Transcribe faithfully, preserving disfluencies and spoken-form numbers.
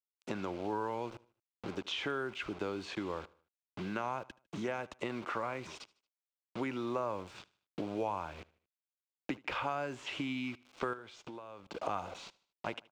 in the world, with the church, with those who are not yet in Christ. We love. Why? Because he first loved us. Like